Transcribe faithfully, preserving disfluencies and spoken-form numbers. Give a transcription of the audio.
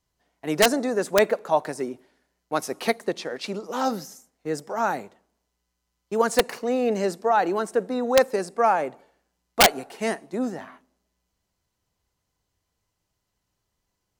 And he doesn't do this wake-up call because he wants to kick the church. He loves his bride. He wants to clean his bride. He wants to be with his bride. But you can't do that